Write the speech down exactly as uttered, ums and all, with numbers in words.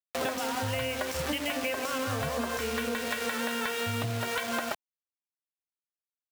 वाले जिनके माँ होती